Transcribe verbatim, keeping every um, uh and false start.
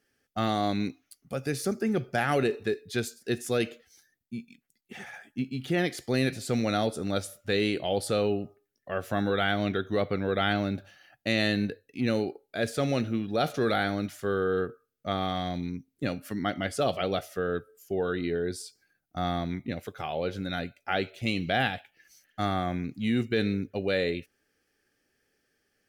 Um, but there's something about it that just, it's like, you, you can't explain it to someone else unless they also are from Rhode Island or grew up in Rhode Island. And, you know, as someone who left Rhode Island for, um, you know, for my, myself, I left for four years, um, you know, for college. And then I, I came back. Um, you've been away